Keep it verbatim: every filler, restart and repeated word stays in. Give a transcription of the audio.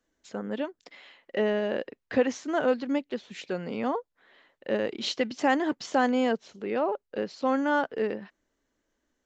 sanırım. Eee, karısını öldürmekle suçlanıyor. Eee, işte bir tane hapishaneye atılıyor. Eee, sonra e,